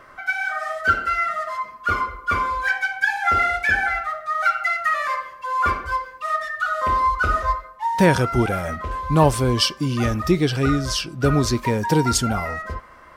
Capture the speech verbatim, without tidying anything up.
Terra Pura. Novas e antigas raízes da música tradicional.